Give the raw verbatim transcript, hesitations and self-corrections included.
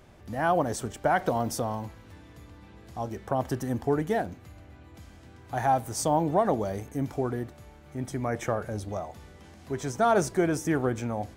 Now when I switch back to OnSong, I'll get prompted to import again. I have the song Runaway imported into my chart as well, which is not as good as the original,